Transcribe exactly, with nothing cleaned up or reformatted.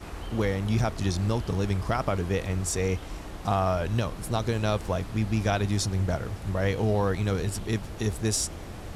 where you have to just milk the living crap out of it and say, uh, no, it's not good enough. Like we, we got to do something better, right? Or, you know, it's, if, if this